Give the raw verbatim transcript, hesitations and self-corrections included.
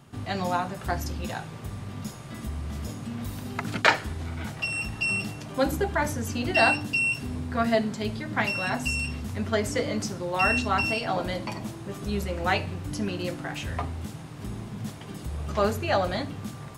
and allow the press to heat up. Once the press is heated up, go ahead and take your pint glass and place it into the large latte element with using light to medium pressure. Close the element